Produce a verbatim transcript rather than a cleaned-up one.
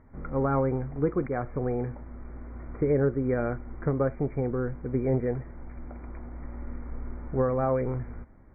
allowing liquid gasoline to enter the uh, combustion chamber of the engine. We're allowing